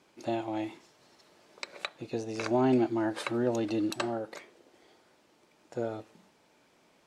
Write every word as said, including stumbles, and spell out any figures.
that way, because these alignment marks really didn't work. The